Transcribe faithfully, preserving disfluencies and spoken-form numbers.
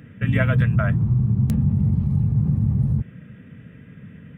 Australia का झंडा है।